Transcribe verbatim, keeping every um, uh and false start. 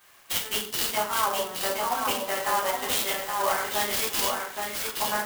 笔记的话，我们的公平得到的就是五二分之五二分之我们